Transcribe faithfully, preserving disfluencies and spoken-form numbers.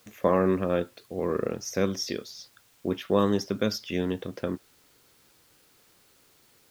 Fahrenheit or Celsius? Which one is the best unit of temperature?